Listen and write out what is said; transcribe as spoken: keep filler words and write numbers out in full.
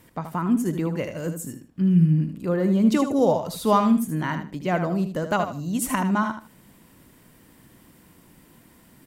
把房子留给儿子。嗯，有人研究过双子男比较容易得到遗产吗？